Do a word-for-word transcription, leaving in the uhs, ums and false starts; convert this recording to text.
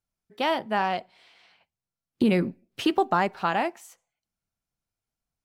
Forget that, you know, people buy products